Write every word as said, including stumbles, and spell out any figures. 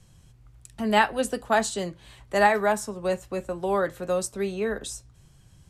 And that was the question that I wrestled with with the Lord for those three years.